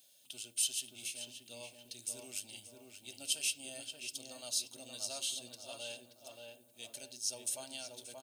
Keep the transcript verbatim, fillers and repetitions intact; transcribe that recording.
którzy przyczynili się do tych wyróżnień. Jednocześnie jest to dla nas ogromny zaszczyt, ale kredyt zaufania, którego